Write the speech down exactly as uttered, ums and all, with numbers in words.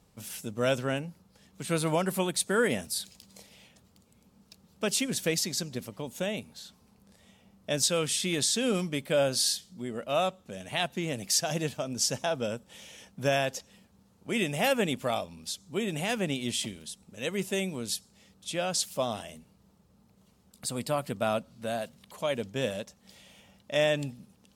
of the brethren, which was a wonderful experience. But she was facing some difficult things. And so she assumed, because we were up and happy and excited on the Sabbath, that we didn't have any problems. We didn't have any issues. And everything was just fine. So we talked about that quite a bit. And